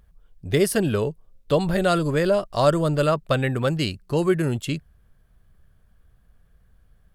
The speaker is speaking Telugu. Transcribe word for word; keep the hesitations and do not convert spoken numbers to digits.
దేశంలో తొంభై నాలుగు వేల ఆరు వందల పన్నెండు మంది కోవిడ్ నుంచి